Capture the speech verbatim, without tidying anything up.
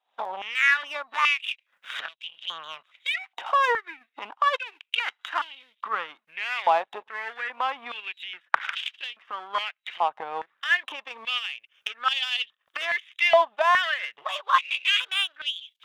Oh, now you're back. So convenient. You tire me, and I don't get tired. Great, now I have to throw away my eulogies. Thanks a lot, Taco. I'm keeping mine. In my eyes, they're still valid. Wait, what? I'm angry.